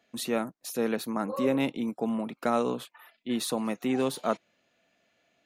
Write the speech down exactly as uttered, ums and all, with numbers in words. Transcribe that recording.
se les mantiene incomunicados y sometidos a